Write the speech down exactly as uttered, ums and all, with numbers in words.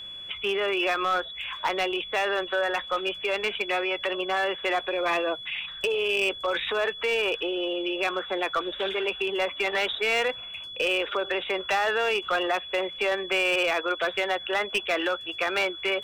sido, digamos, analizado en todas las comisiones y no había terminado de ser aprobado. Eh, por suerte, eh, digamos, en la Comisión de Legislación ayer eh, fue presentado y con la abstención de Agrupación Atlántica, lógicamente,